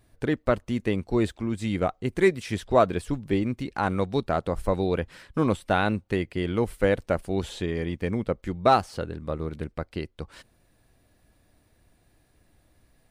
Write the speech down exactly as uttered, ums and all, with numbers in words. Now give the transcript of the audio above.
tre partite in coesclusiva e tredici squadre su venti hanno votato a favore, nonostante che l'offerta fosse ritenuta più bassa del valore del pacchetto.